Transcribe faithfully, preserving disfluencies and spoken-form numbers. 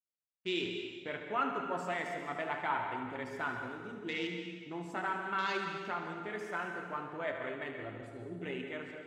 che per quanto possa essere una bella carta interessante nel gameplay, non sarà mai, diciamo, interessante quanto è probabilmente la versione Rule Breakers,